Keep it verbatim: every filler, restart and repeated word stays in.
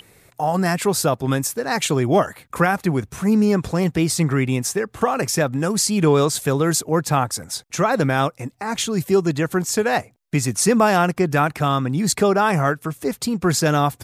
All natural supplements that actually work. Crafted with premium plant-based ingredients, their products have no seed oils, fillers, or toxins. Try them out and actually feel the difference today. Visit Symbiotica dot com and use code I heart for fifteen percent off